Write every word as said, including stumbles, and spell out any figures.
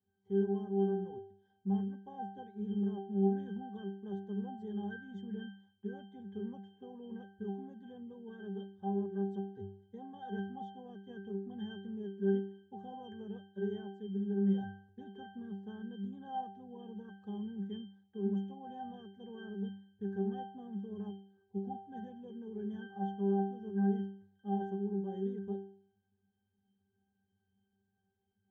Helwar olan noy. Marly pastor İlmurat Nurlyň galplaşdyrylan jenaýat işi bilen dört ýyl türme tutulgyna höküm edilenligi barada habarlar çykdy. Emma Respublika Türkmen häkimiýetleri bu habarlara reaksiýa bildirmeýär. Bir Türkmenistanda din azatlygy barada kanun hem durmuşda bolan azatlar barada pikirni aýtmagyny sorap, hukuk meselelerini öwrenýän Aşgabatly jurnalist Aşyr Ulubay